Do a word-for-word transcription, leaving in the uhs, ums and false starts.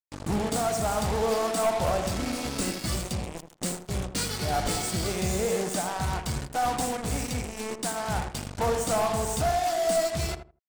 O nosso amor não pode ter fim. É a princesa tão bonita, pois só você